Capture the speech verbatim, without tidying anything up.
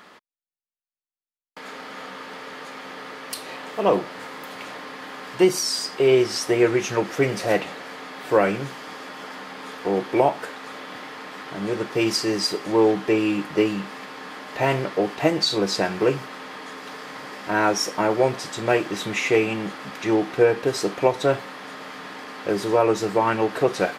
Hello, this is the original printhead frame or block, and the other pieces will be the pen or pencil assembly, as I wanted to make this machine dual purpose, a plotter as well as a vinyl cutter.